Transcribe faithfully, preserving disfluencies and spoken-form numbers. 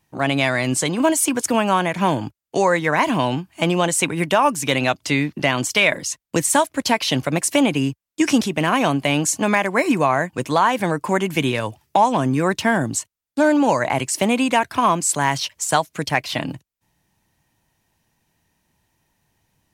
running errands, and you want to see what's going on at home. Or you're at home, and you want to see what your dog's getting up to downstairs. With self-protection from Xfinity, you can keep an eye on things no matter where you are with live and recorded video, all on your terms. Learn more at xfinity.com slash self-protection.